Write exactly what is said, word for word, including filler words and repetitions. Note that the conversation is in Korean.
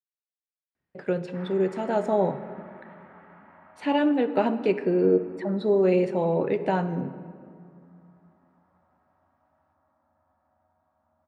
그런 장소를 찾아서 사람들과 함께 그 장소에서 일단